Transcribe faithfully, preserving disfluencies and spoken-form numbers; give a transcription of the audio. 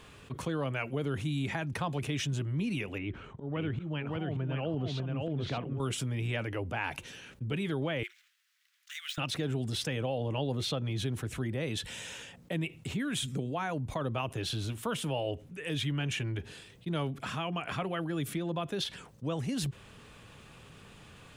clear on that, whether he had complications immediately or whether he went whether home he and, went then all home, and then all of a sudden got worse and then he had to go back. But either way, he was not scheduled to stay at all, and all of a sudden he's in for three days. And here's the wild part about this is, first of all, as you mentioned, you know, how am I, how do I really feel about this? Well, his